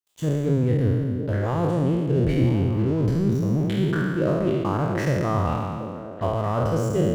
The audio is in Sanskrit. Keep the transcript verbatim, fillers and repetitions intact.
राजनीतिः आरक्षकाः अपराधस्य